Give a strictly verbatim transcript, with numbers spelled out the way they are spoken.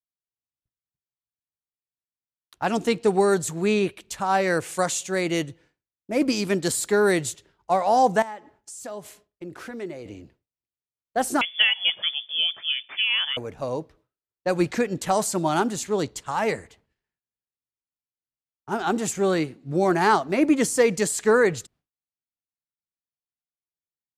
I don't think the words weak, tired, frustrated, maybe even discouraged are all that self-incriminating. That's not, I would hope, that we couldn't tell someone, I'm just really tired. I'm just really worn out. Maybe to say discouraged